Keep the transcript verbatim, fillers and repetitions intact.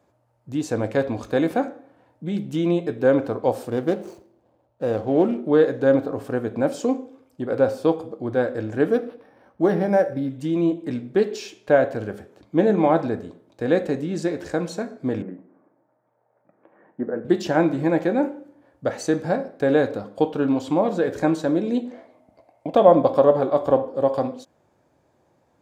دي سمكات مختلفة، بيديني الدايمتر اوف ريفت هول والدايمتر اوف ريفت نفسه، يبقى ده الثقب وده الريفت، وهنا بيديني البيتش بتاعت الريفت. من المعادلة دي تلاتة دي زائد خمسة ملي، يبقى البيتش عندي هنا كده بحسبها تلاتة قطر المسمار زائد خمسة ملي، وطبعا بقربها الأقرب رقم